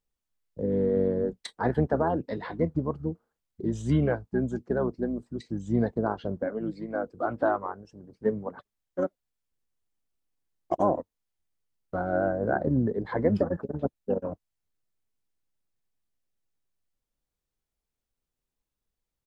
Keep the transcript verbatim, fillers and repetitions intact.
آه، عارف انت بقى الحاجات دي برضو، الزينة تنزل كده وتلم فلوس للزينة كده عشان تعملوا زينة، تبقى انت مع الناس اللي بتلم والحاجات دي. اه. فلا ال- الحاجات دي عايز اقول لك.